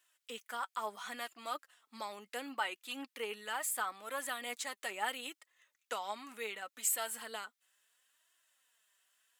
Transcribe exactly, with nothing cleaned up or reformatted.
एका आव्हानात्मक mountain biking ट्रेलला सामोरं जाण्याच्या तयारीत टॉम वेडापिसा झाला.